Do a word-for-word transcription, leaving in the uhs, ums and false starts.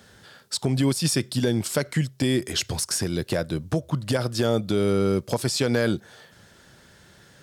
Ce qu'on me dit aussi, c'est qu'il a une faculté, et je pense que c'est le cas de beaucoup de gardiens, de professionnels,